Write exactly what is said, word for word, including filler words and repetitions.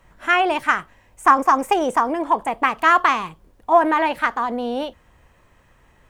ให้เลยค่ะสอง สอง สี่ สอง หนึ่ง หก เจ็ด แปด เก้า แปดโอนมาเลยค่ะตอนนี้